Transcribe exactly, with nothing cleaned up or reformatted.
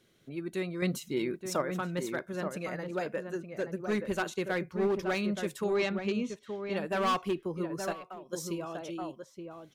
You were doing your interview. Doing Sorry your if interview. I'm misrepresenting Sorry, it in any way, but the, the, the group is actually a very broad range of Tory M Ps. You know, there are people who will say, "Oh, the C R G."